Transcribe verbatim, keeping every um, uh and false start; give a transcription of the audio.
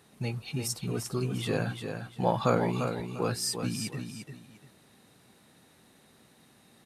Hasten with leisure, more hurry, worse speed.